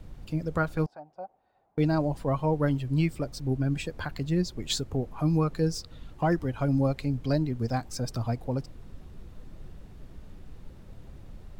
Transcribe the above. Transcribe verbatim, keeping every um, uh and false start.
Working at the Bradfield Centre, we now offer a whole range of new flexible membership packages which support home workers, hybrid home working blended with access to high quality